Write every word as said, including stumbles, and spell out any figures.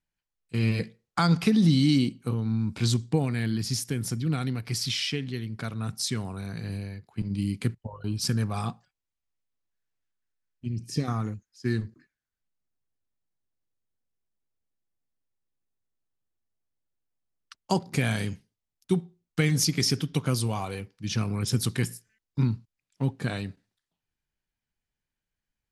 E anche lì um, presuppone l'esistenza di un'anima che si sceglie l'incarnazione, eh, quindi che poi se ne va iniziale, sì. Ok, tu pensi che sia tutto casuale, diciamo, nel senso che... Mm, ok,